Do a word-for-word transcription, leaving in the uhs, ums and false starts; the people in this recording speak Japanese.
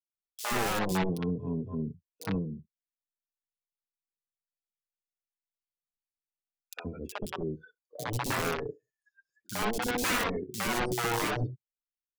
うんうんうんうんうん。うん。なんかちょっと、あれで、全然ね、両方